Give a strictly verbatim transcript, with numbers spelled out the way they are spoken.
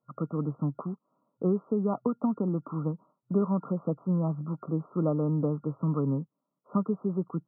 autour de son cou et essaya autant qu'elle le pouvait de rentrer sa tignasse bouclée sous la laine beige de son bonnet, sans que ses écouteurs